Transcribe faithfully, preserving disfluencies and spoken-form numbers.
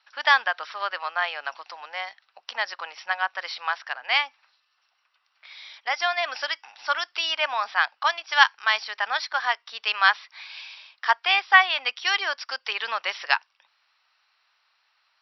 普段だとそうでもないようなこともね、大きな事故につながったりしますからね。ラジオネームソル、ソルティーレモンさん、こんにちは。毎週楽しく聞いています。家庭菜園でキュウリを作っているのですが、